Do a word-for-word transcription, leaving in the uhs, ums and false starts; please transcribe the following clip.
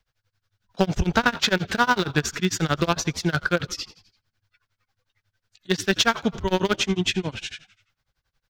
confruntarea centrală descrisă în a doua secțiune a cărții este cea cu prorocii mincinoși.